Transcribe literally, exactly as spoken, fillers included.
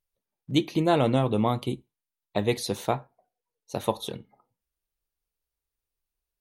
déclina l'honneur de manquer, avec ce fat, sa fortune.